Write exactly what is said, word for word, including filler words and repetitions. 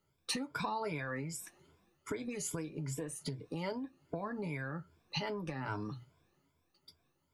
Two collieries previously existed in or near Pengam.